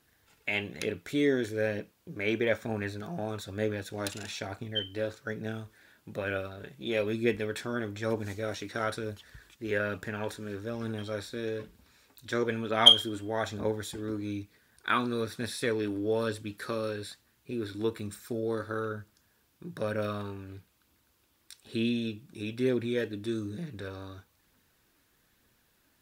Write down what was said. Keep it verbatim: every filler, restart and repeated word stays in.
And it appears that maybe that phone isn't on, so maybe that's why it's not shocking her death right now. But, uh, yeah, we get the return of Joben Higashikata, the uh, penultimate villain, as I said. Joben was obviously was watching over Tsurugi. I don't know if necessarily was because he was looking for her, but um, he he did what he had to do, and uh,